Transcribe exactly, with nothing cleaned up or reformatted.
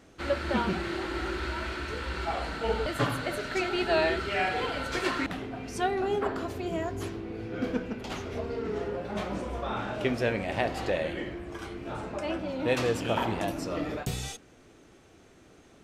Look down. Is it, is it creepy though? Yeah, it's pretty creepy. So where are the coffee hats? Kim's having a hat day. Thank you. Then there's coffee hats on.